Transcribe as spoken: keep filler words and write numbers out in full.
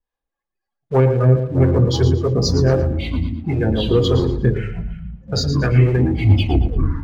Wayne reconoció su capacidad y la nombró su asistente, asignando un equipo.